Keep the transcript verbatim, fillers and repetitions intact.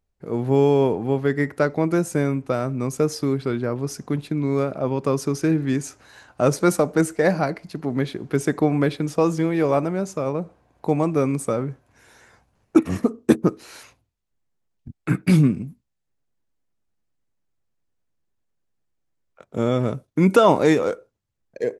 Eu vou, vou ver o que que tá acontecendo, tá? Não se assusta, já você continua a voltar ao seu serviço. Aí os pessoal pensam que é hack, tipo, mexe, o P C como mexendo sozinho e eu lá na minha sala, comandando, sabe? Aham. Então, eu,